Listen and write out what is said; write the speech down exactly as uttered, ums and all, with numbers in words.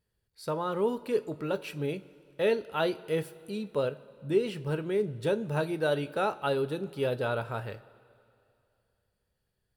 समारोह के उपलक्ष्य में एल.आई.एफ़.ई. पर देश भर में जन भागीदारी का आयोजन किया जा रहा है।